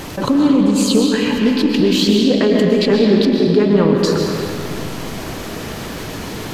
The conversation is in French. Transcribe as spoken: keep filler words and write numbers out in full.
La première édition, l'équipe de filles a été déclarée l'équipe gagnante.